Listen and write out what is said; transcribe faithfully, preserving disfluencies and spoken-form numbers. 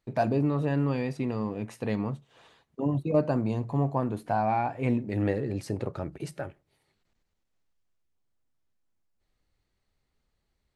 tal vez no sean nueve, sino extremos, no nos iba tan bien como cuando estaba el, el, me- el centrocampista.